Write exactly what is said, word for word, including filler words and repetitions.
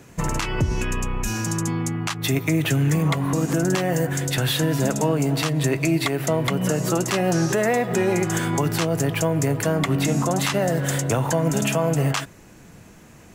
记忆中你模糊的脸，消失在我眼前，这一切仿佛在昨天。Baby， 我坐在窗边看不见光线，摇晃的窗帘。